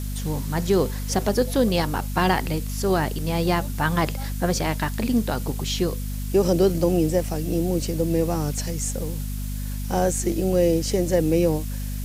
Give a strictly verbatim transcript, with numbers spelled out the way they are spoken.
Su maju sapatutsu ni ama para leitsua inia bangal baba sia ka keling to agukushu 有很多的农民在防疫目前都没有办法采收啊是因为现在没有